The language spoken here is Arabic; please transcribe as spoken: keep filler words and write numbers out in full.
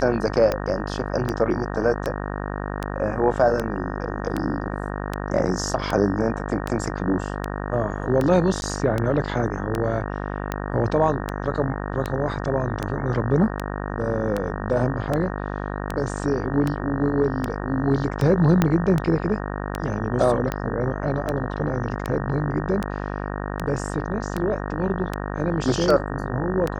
مثلا ذكاء. يعني انت شايف انهي طريق من الثلاثه آه هو فعلا ال ال يعني الصح لان انت تمسك فلوس؟ اه والله بص، يعني اقول لك حاجه، هو هو طبعا رقم رقم واحد طبعا توفيق من ربنا، ده, ده اهم حاجه. بس وال وال والاجتهاد مهم جدا كده كده. يعني بص اقول لك حاجه، انا انا انا مقتنع ان الاجتهاد مهم جدا، بس في نفس الوقت برضه انا مش, مش شايف ان هو